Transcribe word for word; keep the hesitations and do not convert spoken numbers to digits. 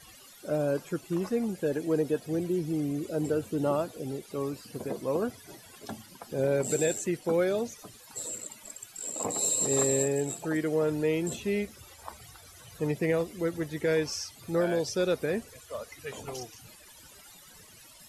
uh, trapezing, that it, when it gets windy he undoes the knot and it goes a bit lower. Uh, Benetzi foils and three to one main sheet. Anything else? What would you guys normal uh, setup, eh? It's got a traditional